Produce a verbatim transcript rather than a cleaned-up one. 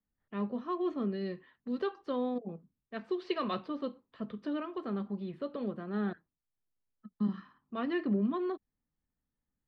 라고 하고서는 무작정 약속 시간 맞춰서 다 도착을 한 거잖아. 거기 있었던 거잖아. 아, 만약에 못 만났,